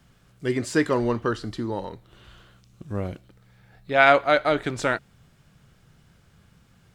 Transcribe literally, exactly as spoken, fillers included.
They can stick on one person too long. Right. Yeah, I, I, I'm concerned.